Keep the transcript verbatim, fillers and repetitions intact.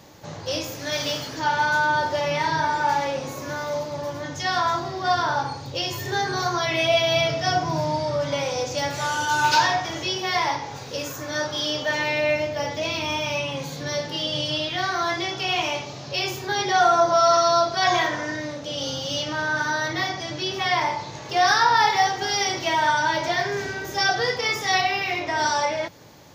इस्म लिखा गया, इस्म ऊंचा हुआ, इस्म मोहरे कबूल शफाअत भी है। इस्म की बरकतें, इस्म की रौनकें, इस्म लोहो कलम की इमानत भी है। क्या अरब क्या अजम सबके सरदार